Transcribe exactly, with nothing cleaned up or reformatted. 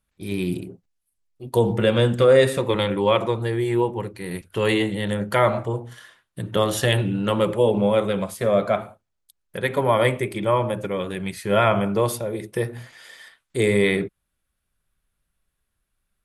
y complemento eso con el lugar donde vivo porque estoy en en el campo, entonces no me puedo mover demasiado acá. Estaré como a veinte kilómetros de mi ciudad, Mendoza, ¿viste? Eh,